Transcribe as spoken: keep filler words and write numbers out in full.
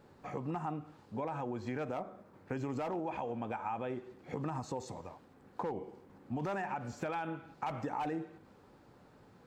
xubnahan golaha wasiirada ra'iisul wasaaruhu waxa uu magacaabay xubnaha soo socda kow mudane Cabdisalaan Cabdi Cali